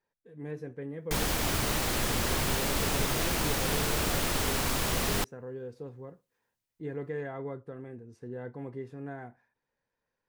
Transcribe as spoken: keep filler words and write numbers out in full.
me desempeñé por desarrollo de software y es lo que hago actualmente. Entonces ya como que hice una,